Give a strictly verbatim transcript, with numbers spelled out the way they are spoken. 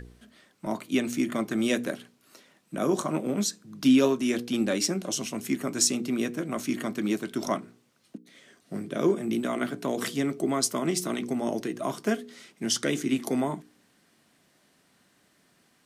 maak een vierkante meter. Nou gaan ons deel deur tien duisend as ons van vierkante sentimeter na vierkante meter toe gaan. Onthou, indien daar in 'n getal geen komma staan nie, staan die komma altyd agter en ons skuif hierdie komma